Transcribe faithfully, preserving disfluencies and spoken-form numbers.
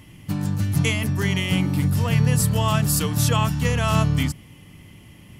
Inbreeding can claim this one, so chalk it up. These